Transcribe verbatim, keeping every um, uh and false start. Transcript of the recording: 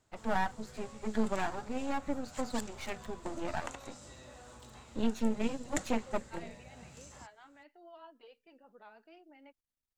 तो आप उसके लिए घबराओगे या फिर उसका सोल्यूशन ढूंढोगे आराम से। ये चीजें वो चेक करते हैं। हाँ, मैं तो वहाँ देख के घबरा गई। मैंने